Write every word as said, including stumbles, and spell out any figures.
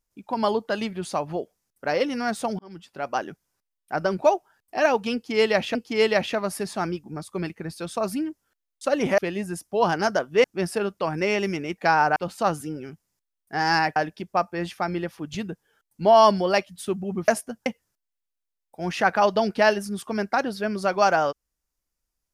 e como a luta livre o salvou. Para ele não é só um ramo de trabalho. Adam Cole era alguém que ele achava, que ele achava ser seu amigo, mas como ele cresceu sozinho, só lhe resta felizes, porra, nada a ver, vencer o torneio, eliminei, cara, tô sozinho. Ah, cara, que papéis de família fodida. Mó moleque de subúrbio festa. Com o Chacal Don Callis nos comentários, vemos agora